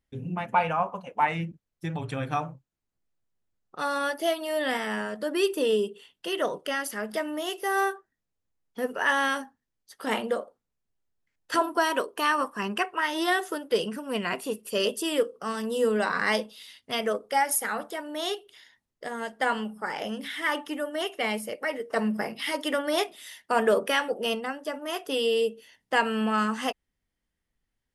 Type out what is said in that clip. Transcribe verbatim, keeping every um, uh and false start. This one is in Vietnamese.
Những máy bay đó có thể bay trên bầu trời không? Ờ, theo như là tôi biết thì cái độ cao sáu trăm mét á, thì, à, khoảng độ thông qua độ cao và khoảng cách bay á, phương tiện không người lái thì sẽ chia được ờ, nhiều loại, là độ cao sáu trăm mét, ờ, tầm khoảng hai ki lô mét là sẽ bay được tầm khoảng hai ki lô mét, còn độ cao một nghìn năm trăm mét thì tầm uh,